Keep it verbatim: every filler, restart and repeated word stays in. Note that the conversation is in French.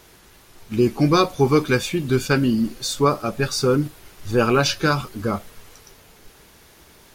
Les combats provoquent la fuite de familles, soit à personnes, vers Lashkar Gah.